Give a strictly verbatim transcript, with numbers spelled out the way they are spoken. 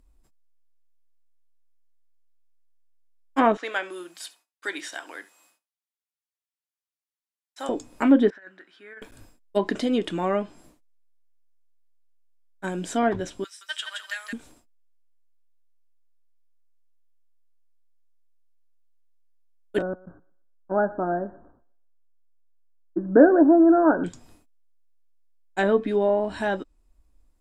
Honestly, my mood's pretty soured. So, I'm gonna just end it here. We'll continue tomorrow. I'm sorry this was such a letdown. Uh, Wi-Fi is barely hanging on. I hope you all have